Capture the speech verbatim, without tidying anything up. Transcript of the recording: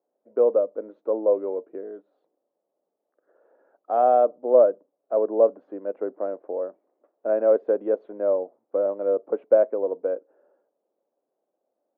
build up and just the logo appears. Uh, Blood. I would love to see Metroid Prime four. And I know I said yes or no, but I'm going to push back a little bit.